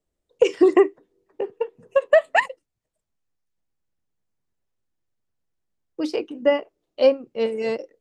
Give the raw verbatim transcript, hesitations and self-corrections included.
Bu şekilde en, eee